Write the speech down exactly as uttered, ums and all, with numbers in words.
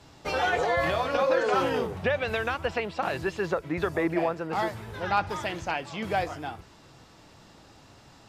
No, no, they're not. Devin, they're not the same size. This is a, these are baby okay. ones, and this All is. Right. They're not the same size. You guys know.